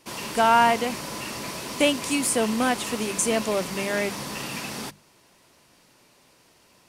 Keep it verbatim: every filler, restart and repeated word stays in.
God, thank you so much for the example of marriage.